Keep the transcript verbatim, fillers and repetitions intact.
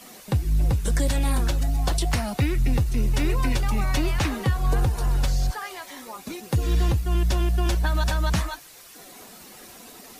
Look at her now, what's your problem? Mm mm mm mm mm mm mm. I'm a, I'm a, I'm a.